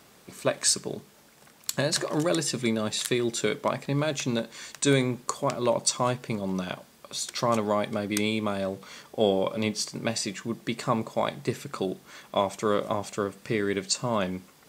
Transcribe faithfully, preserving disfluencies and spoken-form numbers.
flexible. And it's got a relatively nice feel to it, but I can imagine that doing quite a lot of typing on that, trying to write maybe an email or an instant message, would become quite difficult after a, after a period of time.